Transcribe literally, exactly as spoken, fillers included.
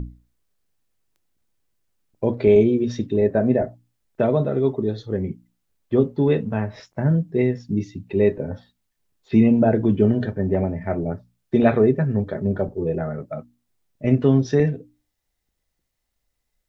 Ok, bicicleta. Mira, te voy a contar algo curioso sobre mí. Yo tuve bastantes bicicletas. Sin embargo, yo nunca aprendí a manejarlas. Sin las rueditas nunca, nunca pude, la verdad. Entonces,